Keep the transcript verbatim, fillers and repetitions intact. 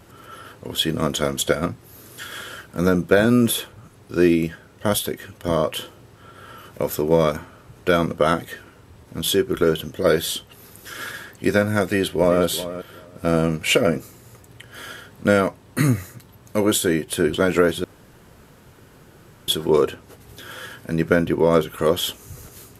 obviously nine times down, and then bend the plastic part of the wire down the back and super glue it in place. You then have these wires um, showing. Now obviously, to exaggerate a piece of wood and you bend your wires across,